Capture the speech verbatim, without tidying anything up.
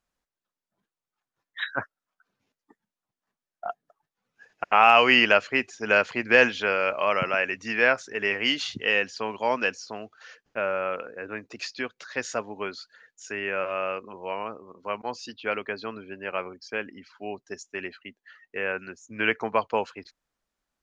Ah oui, la frite, la frite belge, euh, oh là là, elle est diverse, elle est riche et elles sont grandes, elles sont, euh, elles ont une texture très savoureuse. C'est euh, vraiment, vraiment, si tu as l'occasion de venir à Bruxelles, il faut tester les frites et euh, ne, ne les compare pas aux frites